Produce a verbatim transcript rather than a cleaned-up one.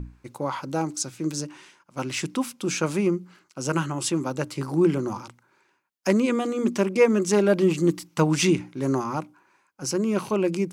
כוח אדם, כספים וזה, אבל לשיתוף תושבים, אז אנחנו עושים ועדת היגוי לנוער. אני, אם אני מתרגם את זה לתווג'יה לנוער, אז אני יכול להגיד